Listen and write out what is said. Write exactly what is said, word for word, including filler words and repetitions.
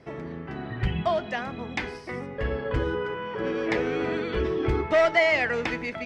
o damos poder vivificar.